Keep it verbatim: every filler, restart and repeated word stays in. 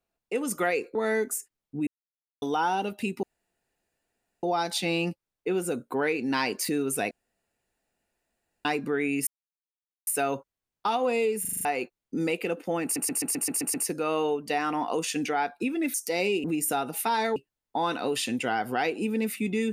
it was great. Works. We a lot of people watching. It was a great night too. It was like night breeze. So always like make it a point to, to, to, to go down on Ocean Drive. Even if stay, we saw the fire on Ocean Drive, right? Even if you do